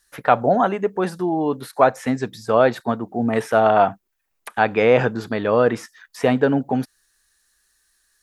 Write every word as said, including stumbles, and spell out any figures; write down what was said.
ficar bom ali depois do, dos quatrocentos episódios, quando começa a, a guerra dos melhores. Você ainda não consegue